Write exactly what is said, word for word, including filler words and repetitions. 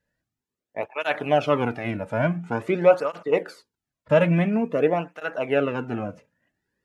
اعتبرها كأنها شجرة عيلة، فاهم؟ ففي دلوقتي ار تي اكس خارج منه تقريبا ثلاث اجيال لغايه دلوقتي.